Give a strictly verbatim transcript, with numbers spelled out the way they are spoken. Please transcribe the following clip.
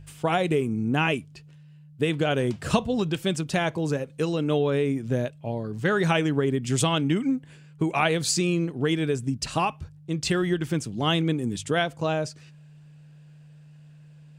Friday night. They've got a couple of defensive tackles at Illinois that are very highly rated. Jerzon Newton, who I have seen rated as the top interior defensive lineman in this draft class.